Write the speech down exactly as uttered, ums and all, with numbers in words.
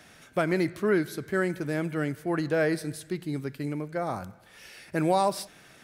by many proofs, appearing to them during forty days and speaking of the kingdom of God. And whilst